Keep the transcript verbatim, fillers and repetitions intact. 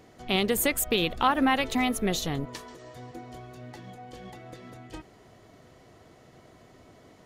and a six-speed automatic transmission.